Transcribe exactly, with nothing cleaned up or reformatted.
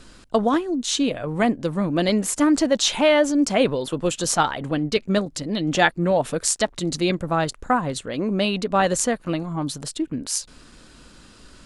A wild cheer rent the room, and instanter the chairs and tables were pushed aside when Dick Milton and Jack Norfolk stepped into the improvised prize ring made by the circling arms of the students.